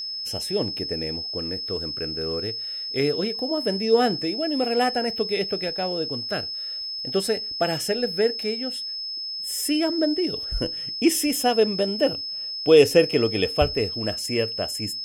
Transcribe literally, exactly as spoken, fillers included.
que tenemos con estos emprendedores. Eh, Oye, ¿cómo has vendido antes? Y bueno, y me relatan esto que, esto que acabo de contar. Entonces, para hacerles ver que ellos sí han vendido y sí saben vender. Puede ser que lo que les falte es una cierta